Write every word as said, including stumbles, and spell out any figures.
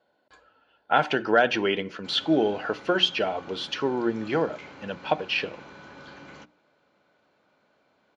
After graduating from school, her first job was touring Europe in a puppet show.